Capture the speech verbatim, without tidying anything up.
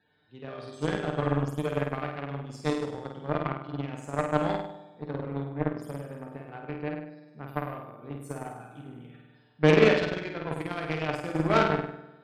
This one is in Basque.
Irabazi zuen, datorren uztailaren Barakaldon Bizkaiko jokatu da, makina Zarratamo, eta horrela dugunean uztailaren batean Larreten, Nafarroa Leitza Iruña. Berria txapelketako finalak ere asteburuan,